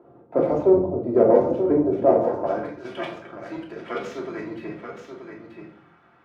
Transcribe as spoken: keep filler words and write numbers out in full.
Verfassung und die daraus entspringende Staatsgewalt, Staatsgewalt, der Volkssouveränität, Volkssouveränität.